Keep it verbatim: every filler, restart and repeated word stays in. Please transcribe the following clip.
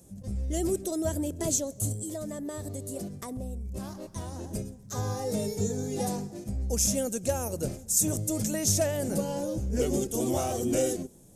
Le mouton noir n'est pas gentil, il en a marre de dire Amen. Ah, ah, Alléluia. Au chien de garde, sur toutes les chaînes. Le mouton noir n'est